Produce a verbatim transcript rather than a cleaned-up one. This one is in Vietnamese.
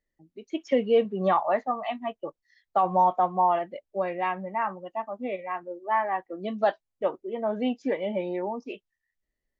Bị thích chơi game từ nhỏ ấy, xong em hay kiểu tò mò tò mò là để uầy làm thế nào mà người ta có thể làm được ra là kiểu nhân vật kiểu tự nhiên nó di chuyển như thế, đúng không chị?